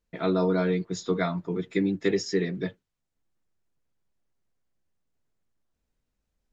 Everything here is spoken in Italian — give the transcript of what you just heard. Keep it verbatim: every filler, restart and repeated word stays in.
a lavorare in questo campo, perché mi interesserebbe.